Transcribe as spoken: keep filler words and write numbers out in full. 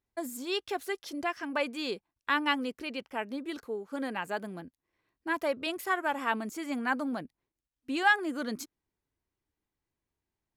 जि खेबसो खिन्थाखांबाय दि आं आंनि क्रेडिट कार्डनि बिलखौ होनो नाजादोंमोन, नाथाय बेंक सार्भारहा मोनसे जेंना दंमोन। बेयो आंनि गोरोन्थि!